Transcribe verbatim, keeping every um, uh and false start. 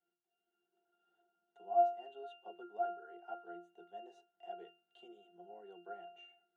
The Los Angeles Public Library operates the Venice Abbott Kinney Memorial Branch.